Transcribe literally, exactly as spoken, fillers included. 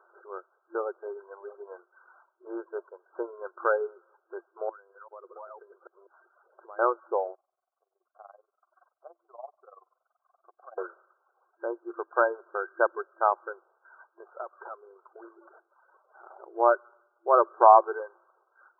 who are facilitating and leading in music and singing and praise this morning. You know what a blessing to my own soul. Thank you also for praying. Thank you for praying for Shepherd's Conference this upcoming week. Uh, what what a providence